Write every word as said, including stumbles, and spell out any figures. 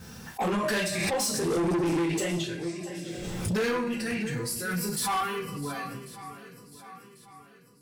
are not going to be possible or will be really dangerous. They will be dangerous. There is a time when